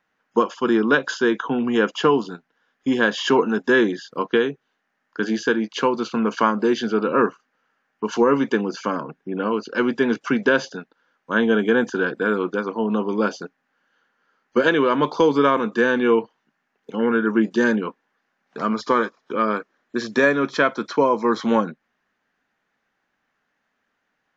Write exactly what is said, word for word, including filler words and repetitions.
but for the elect's sake whom he hath chosen, he has shortened the days, okay? Because he said he chose us from the foundations of the earth, before everything was found, you know? It's, everything is predestined. I ain't going to get into that. that. That's a whole nother lesson. But anyway, I'm going to close it out on Daniel. I wanted to read Daniel. I'm going to start at, uh, this is Daniel chapter twelve, verse one.